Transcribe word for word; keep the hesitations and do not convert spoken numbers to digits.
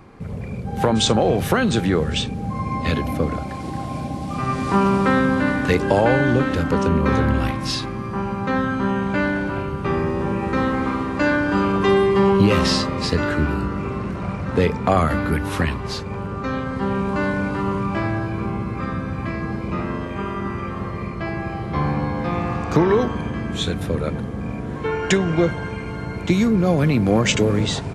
From some old friends of yours, added Phoduck. They all looked up at the northern lights. Yes, said Kulu. They are good friends. Kulu, said Phoduck, do, uh, do you know any more stories?